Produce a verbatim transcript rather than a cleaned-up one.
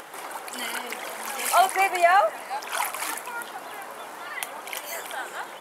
Nee. Alle twee bij jou? Ja.